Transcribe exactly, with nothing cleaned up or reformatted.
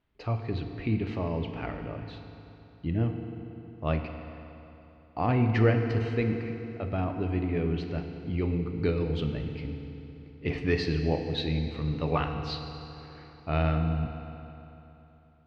Tuck is a paedophile's paradise. You know? Like, I dread to think about the videos that young girls are making, if this is what we're seeing from the lads. Um,